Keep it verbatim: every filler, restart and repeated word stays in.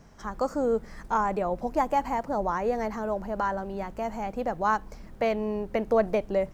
ค่ะก็คือเดี๋ยวพกยาแก้แพ้เผื่อไว้ยังไงทางโรงพยาบาลเรามียาแก้แพ้ที่แบบว่าเป็นเป็นตัวเด็ดเลย